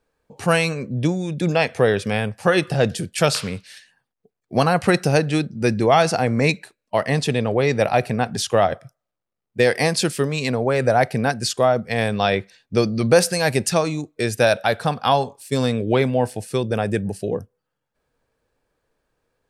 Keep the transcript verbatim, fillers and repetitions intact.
praying, do do night prayers, man. Pray tahajjud. Trust me. When I pray tahajjud, the du'as I make are answered in a way that I cannot describe. They're answered for me in a way that I cannot describe. And like the, the best thing I can tell you is that I come out feeling way more fulfilled than I did before.